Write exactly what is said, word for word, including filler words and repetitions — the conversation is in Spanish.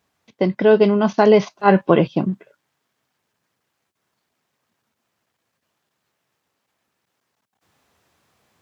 Ten- Creo que en uno sale Star, por ejemplo.